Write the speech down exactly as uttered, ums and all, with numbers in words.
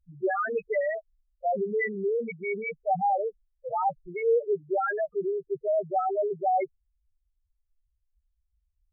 ज्ञान के पहले नीलगिरी शहर राष्ट्रीय उद्यानक रूप से जानल जाइत